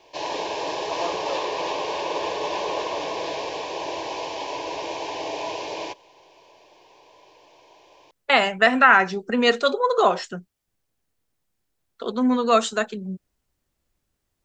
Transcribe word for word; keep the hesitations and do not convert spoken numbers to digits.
É, verdade. O primeiro todo mundo gosta. Todo mundo gosta daquele.